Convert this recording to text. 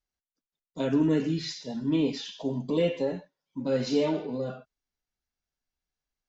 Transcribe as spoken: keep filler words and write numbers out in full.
Per una llista més completa, vegeu la